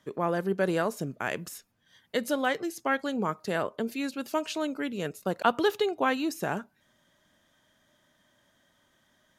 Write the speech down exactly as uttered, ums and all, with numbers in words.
while everybody else imbibes. It's a lightly sparkling mocktail infused with functional ingredients like uplifting guayusa